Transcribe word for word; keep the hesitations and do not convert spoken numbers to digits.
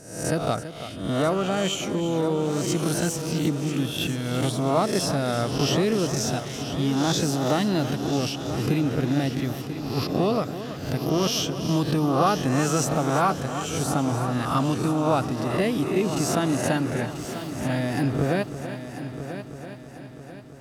Це так. Я вважаю, що ці процеси тільки будуть розвиватися, поширюватися. І наше завдання також, крім предметів у школах, також мотивувати, не заставляти, що саме головне, а мотивувати дітей йти в ті самі центри ен пе ве.